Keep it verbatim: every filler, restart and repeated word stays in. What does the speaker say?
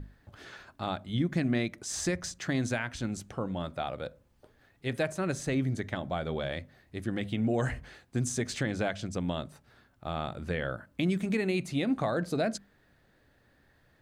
Uh, you can make six transactions per month out of it. If that's not a savings account, by the way, if you're making more than six transactions a month uh, there. And you can get an A T M card, so that's